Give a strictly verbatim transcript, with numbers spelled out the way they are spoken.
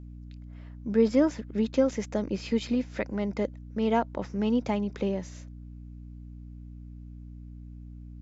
Brazil's retail system is hugely fragmented, made up of many tiny players.